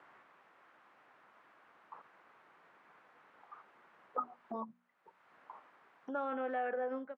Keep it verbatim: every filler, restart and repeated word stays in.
No, no, la verdad nunca